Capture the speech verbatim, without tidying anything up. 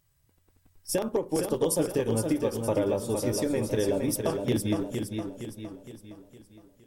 Se han propuesto dos alternativas para la asociación entre la avispa y el virus.